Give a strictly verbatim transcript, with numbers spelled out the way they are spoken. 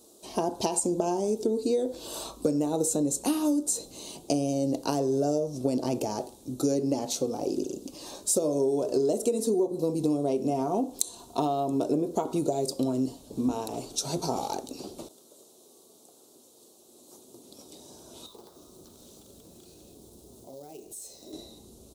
passing by through here, but now the sun is out and I love when I got good natural lighting. So let's get into what we're going to be doing right now. Um, let me prop you guys on my tripod. All right.